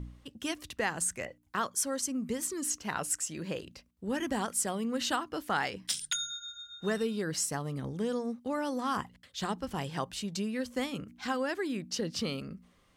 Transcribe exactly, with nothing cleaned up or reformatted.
Gift Basket, outsourcing business tasks you hate. What about selling with Shopify? Whether you're selling a little or a lot, Shopify helps you do your thing, however you cha-ching.